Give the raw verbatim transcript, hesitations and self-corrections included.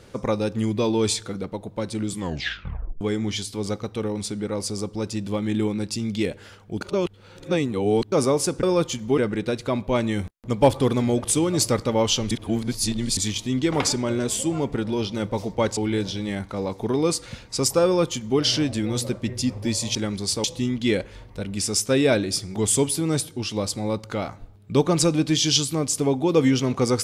продать не удалось, когда покупатель узнал имущество, за которое он собирался заплатить два миллиона тенге. Он оказался правило чуть более приобретать компанию. На повторном аукционе, стартовавшем в двадцать тысяч тенге, максимальная сумма, предложенная покупателю Legend Kala Kurles, составила чуть больше девяноста пяти тысяч тенге. Торги состоялись, госсобственность ушла с молотка. До конца две тысячи шестнадцатого года в Южном Казахстане